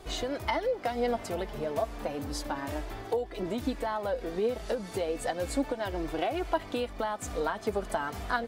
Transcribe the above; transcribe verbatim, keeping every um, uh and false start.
En kan je natuurlijk heel wat tijd besparen. Ook digitale weerupdates en het zoeken naar een vrije parkeerplaats laat je voortaan aan